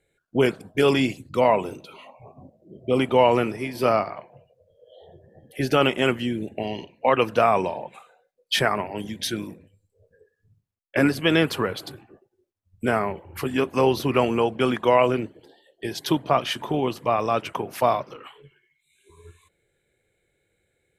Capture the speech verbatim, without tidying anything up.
with Billy Garland. Billy Garland, he's uh he's done an interview on Art of Dialogue channel on YouTube, and it's been interesting. Now, for those who don't know, Billy Garland is Tupac Shakur's biological father.